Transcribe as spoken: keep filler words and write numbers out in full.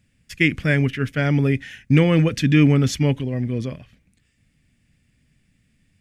escape plan with your family, knowing what to do when the smoke alarm goes off?